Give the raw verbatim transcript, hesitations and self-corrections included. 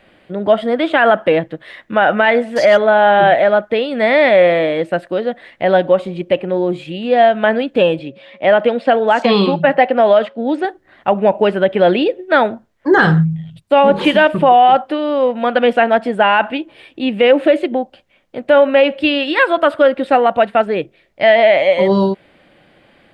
Não gosto nem de deixar ela perto. Ma- Mas, ela, ela tem, né, essas coisas. Ela gosta de tecnologia, mas não entende. Ela tem um celular que é super Sim. tecnológico, usa alguma coisa daquilo ali? Não. Não. Só tira foto, manda mensagem no WhatsApp e vê o Facebook. Então, meio que. E as outras coisas que o celular pode fazer? É, é, é,